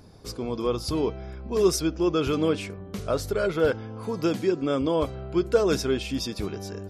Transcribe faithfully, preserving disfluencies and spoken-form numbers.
К дворцу было светло даже ночью, а стража худо-бедно, но пыталась расчистить улицы.